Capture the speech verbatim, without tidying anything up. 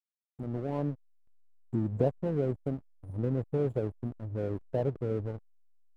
Number one, the declaration of militarization is a set agreeable